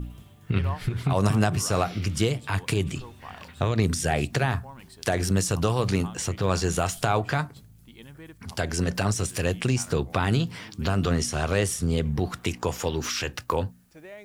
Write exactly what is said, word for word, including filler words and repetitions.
A ona napísala, kde a kedy. A hovorím, zajtra? Tak sme sa dohodli, sa to volá, že zastávka, tak sme tam sa stretli s tou pani, Dan donesla resne, buchty, kofolu, všetko.